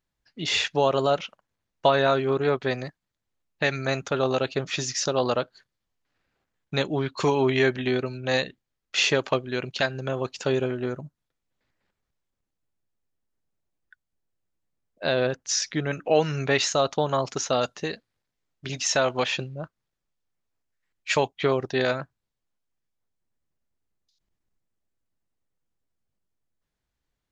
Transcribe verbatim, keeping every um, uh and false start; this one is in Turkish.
İş bu aralar bayağı yoruyor beni. Hem mental olarak hem fiziksel olarak. Ne uyku uyuyabiliyorum ne bir şey yapabiliyorum. Kendime vakit ayırabiliyorum. Evet, günün on beş saati on altı saati bilgisayar başında. Çok yordu ya.